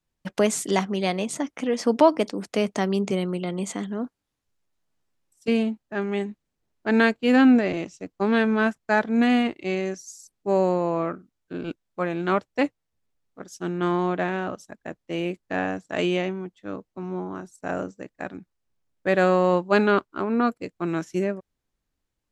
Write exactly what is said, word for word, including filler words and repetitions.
Después las milanesas, creo, supongo que ustedes también tienen milanesas, ¿no? Sí, también. Bueno, aquí donde se come más carne es por, l- por el norte, por Sonora o Zacatecas. Ahí hay mucho como asados de carne. Pero bueno, a uno que conocí de